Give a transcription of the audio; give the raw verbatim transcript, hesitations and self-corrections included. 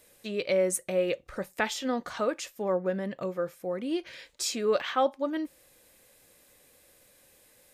She is a professional coach for women over forty to help women